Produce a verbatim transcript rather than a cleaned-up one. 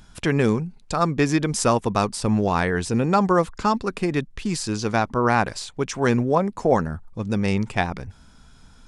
Afternoon, Tom busied himself about some wires and a number of complicated pieces of apparatus which were in one corner of the main cabin.